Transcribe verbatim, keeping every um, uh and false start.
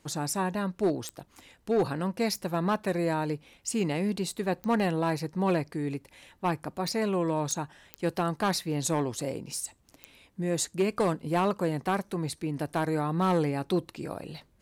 osa saadaan puusta. Puuhan on kestävä materiaali, siinä yhdistyvät monenlaiset molekyylit, vaikkapa selluloosa, jota on kasvien soluseinissä. Myös gekon jalkojen tarttumispinta tarjoaa mallia tutkijoille.